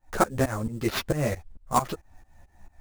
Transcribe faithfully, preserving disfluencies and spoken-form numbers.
cut down in despair after